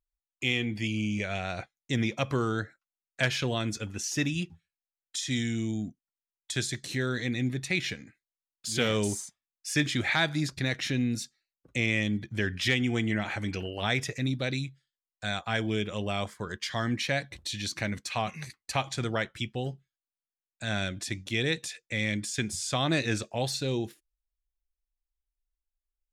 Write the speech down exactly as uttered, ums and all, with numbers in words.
in the uh, in the upper echelons of the city to to secure an invitation. So yes. Since you have these connections and they're genuine, you're not having to lie to anybody. Uh, I would allow for a charm check to just kind of talk talk to the right people um, to get it. And since Sana is also